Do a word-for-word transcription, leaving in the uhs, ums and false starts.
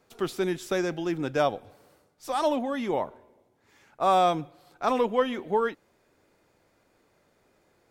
percentage say they believe in the devil. So I don't know where you are. Um, I don't know where you where